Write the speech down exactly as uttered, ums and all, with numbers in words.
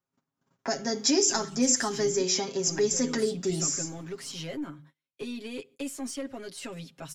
But the gist of this conversation is basically this. Et il est essentiel pour notre survie parce